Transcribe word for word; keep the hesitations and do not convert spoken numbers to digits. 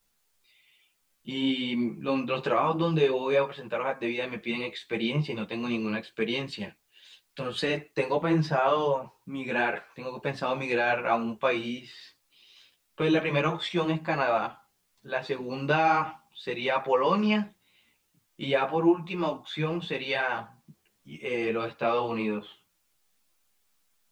Y lo- los trabajos donde voy a presentar hojas de vida me piden experiencia y no tengo ninguna experiencia. Entonces, tengo pensado migrar, tengo pensado migrar a un país. Pues la primera opción es Canadá, la segunda sería Polonia y ya por última opción sería eh, los Estados Unidos.